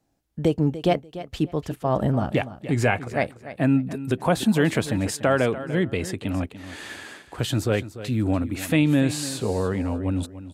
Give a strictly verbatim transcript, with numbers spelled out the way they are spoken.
they can get people to fall in love. Yeah, exactly. Right. And the questions are interesting. They start out very basic, you know, like questions like, do you want to be famous? Or, you know, when